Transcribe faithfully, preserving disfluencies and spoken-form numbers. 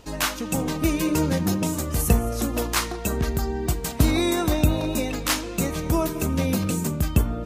Sexual healing, sexual healing is good for me.